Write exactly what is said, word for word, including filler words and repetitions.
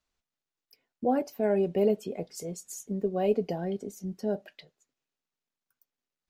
Wide variability exists in the way the diet is interpreted.